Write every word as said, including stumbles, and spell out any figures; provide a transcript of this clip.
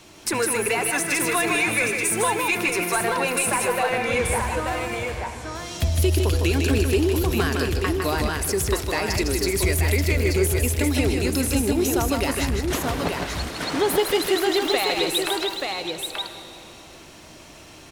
Últimos ingressos disponíveis. Não fique de fora do ensaio da Anitta. Fique por dentro e bem informado. Agora, seus portais de notícias preferidos estão reunidos em um só lugar. Você precisa de férias.